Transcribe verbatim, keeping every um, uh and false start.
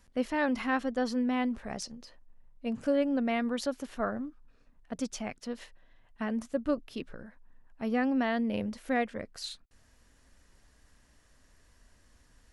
They found half a dozen men present, including the members of the firm, a detective, and the bookkeeper, a young man named Fredericks.